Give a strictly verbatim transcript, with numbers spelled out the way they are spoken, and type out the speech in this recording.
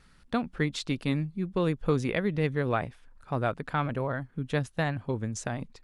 "Don't preach, Deacon. You bully Posey every day of your life," called out the Commodore, who just then hove in sight.